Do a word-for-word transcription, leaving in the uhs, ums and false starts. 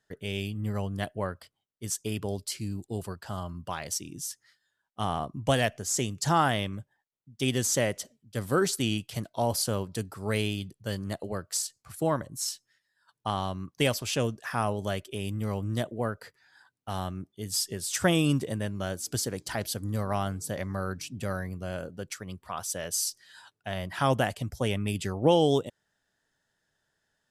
a neural network is able to overcome biases. Uh, but at the same time, dataset diversity can also degrade the network's performance. Um, they also showed how like a neural network um, is is trained, and then the specific types of neurons that emerge during the the training process, and how that can play a major role in